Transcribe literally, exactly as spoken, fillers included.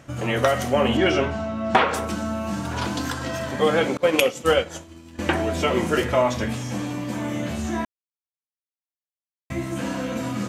and you're about to want to use them, go ahead and clean those threads with something pretty caustic.